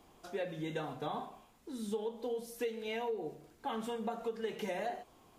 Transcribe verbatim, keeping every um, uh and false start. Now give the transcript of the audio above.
Puis habillé d'antan, zoto seigneur, quand on bat contre les cœurs,